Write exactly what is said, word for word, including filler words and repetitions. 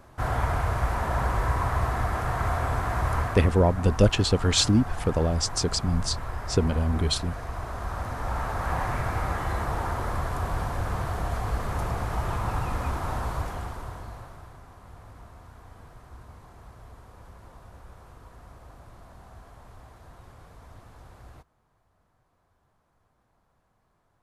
They have robbed the Duchess of her sleep for the last six months, said Madame Goesler.